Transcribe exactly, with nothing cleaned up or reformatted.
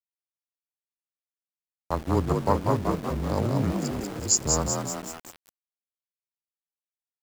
Погода, погода, на улице весна.